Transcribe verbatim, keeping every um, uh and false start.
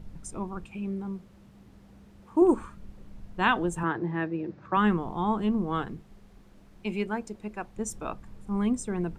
X overcame them. Whew! That was hot and heavy and primal all in one. If you'd like to pick up this book, the links are in the